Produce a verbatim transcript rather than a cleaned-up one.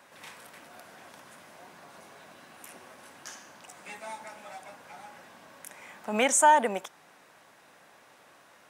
Pemirsa, demikian.